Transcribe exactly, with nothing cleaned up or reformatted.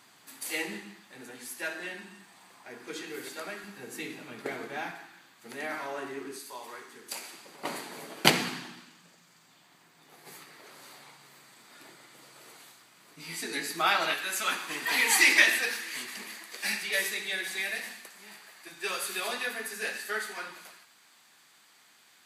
in, and as I step in, I push into her stomach, and at the same time I grab her back. From there, all I do is fall right through. You're sitting there smiling at this one. You can see it. Do you guys think you understand it? Yeah. The, so the only difference is this. First one,